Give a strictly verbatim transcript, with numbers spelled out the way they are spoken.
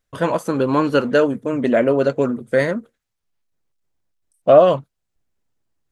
فخم اصلا بالمنظر ده ويكون بالعلو ده كله، فاهم؟ اه.